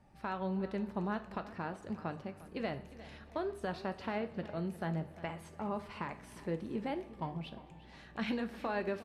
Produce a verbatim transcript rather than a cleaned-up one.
Erfahrungen mit dem Format Podcast im Kontext Events. Und Sascha teilt mit uns seine Best-of-Hacks für die Eventbranche. Eine Folge